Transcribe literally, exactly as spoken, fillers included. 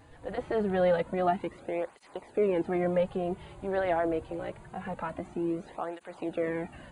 But this is really like real life experience, experience where you're making, you really are making like a hypothesis, following the procedure,